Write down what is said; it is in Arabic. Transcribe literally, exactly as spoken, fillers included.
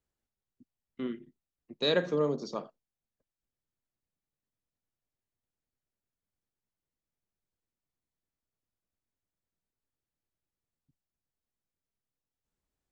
مم. انت ايه رايك في بيراميدز صح؟